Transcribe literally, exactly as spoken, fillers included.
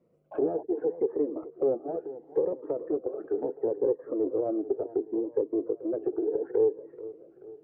Χρειάζεται χρήμα. Όμως, τώρα που θα έρθει ο προπολογισμός και θα τρέξουν οι δρόμοι και θα αυτοκίνητα και οι τοπινές εκδηλώσεις,